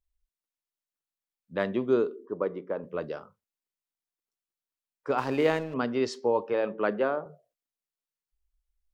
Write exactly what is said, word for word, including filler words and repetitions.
dan juga kebajikan pelajar. Keahlian Majlis Perwakilan Pelajar